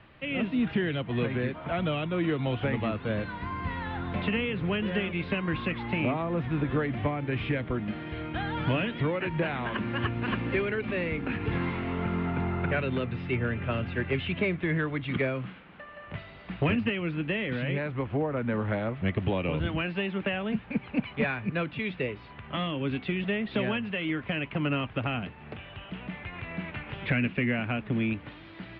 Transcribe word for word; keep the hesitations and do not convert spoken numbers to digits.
I see you tearing up a little Thank bit. You. I know, I know you're emotional Thank about you. that. Today is Wednesday, December sixteenth. Oh, listen to the great Vonda Shepard. What? Throwing it down. Doing her thing. God, I'd love to see her in concert. If she came through here, would you go? Wednesday was the day, right? She has before, and I never have. Make a blood oath. Was it Wednesdays with Allie? Yeah, no, Tuesdays. Oh, was it Tuesday? So yeah. Wednesday, you were kind of coming off the high. Trying to figure out how can we